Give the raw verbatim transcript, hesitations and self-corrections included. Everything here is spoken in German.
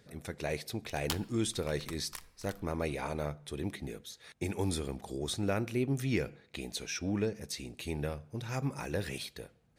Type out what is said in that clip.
im Vergleich zum kleinen Österreich ist, sagt Mama Jana zu dem Knirps. In unserem großen Land leben wir, gehen zur Schule, erziehen Kinder und haben alle Rechte.